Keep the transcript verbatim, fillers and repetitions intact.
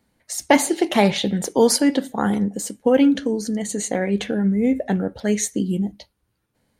Specifications also define the supporting tools necessary to remove and replace the unit.